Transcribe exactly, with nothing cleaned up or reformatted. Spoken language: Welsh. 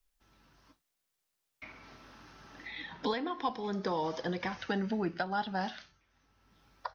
Ble mae pobl yn dod yn y gadwyn fwyd fel arfer?